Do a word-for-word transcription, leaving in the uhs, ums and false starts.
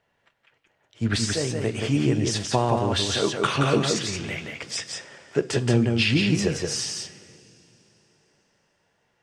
He was saying that he and his Father were so closely linked that to know Jesus